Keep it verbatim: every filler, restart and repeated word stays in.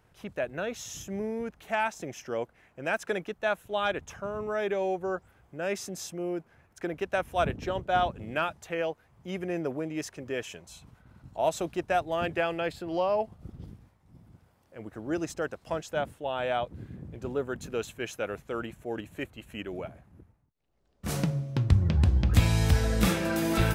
keep that nice smooth casting stroke, and that's going to get that fly to turn right over, nice and smooth. It's going to get that fly to jump out and not tail, even in the windiest conditions. Also get that line down nice and low, and we can really start to punch that fly out and deliver it to those fish that are thirty, forty, fifty feet away.